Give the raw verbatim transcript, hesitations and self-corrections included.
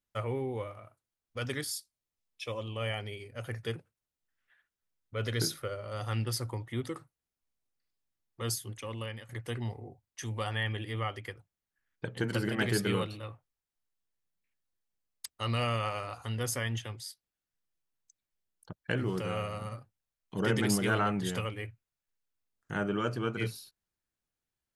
اهو آه، بدرس ان شاء الله يعني اخر ترم. بدرس في هندسة كمبيوتر. بس وان شاء الله يعني اخر ترم ونشوف بقى هنعمل ايه بعد كده. انت انت بتدرس جامعة ايه بتدرس ايه دلوقتي؟ ولا؟ انا هندسة عين شمس. طب حلو انت ده، قريب من بتدرس ايه المجال ولا عندي يعني. بتشتغل ايه؟ انا دلوقتي ايه؟ بدرس